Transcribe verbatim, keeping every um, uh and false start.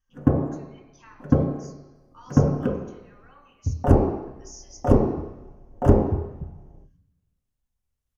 Alternate captains, also often erroneously, assistant.